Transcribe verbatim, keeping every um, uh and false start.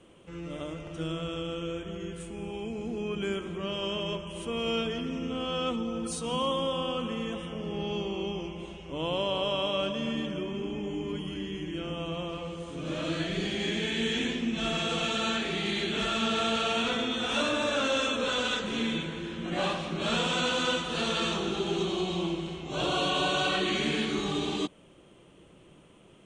اعترفوا للرب فإنه صالح هاليلويا فإن إلى الأبد رحمته هاليلويا.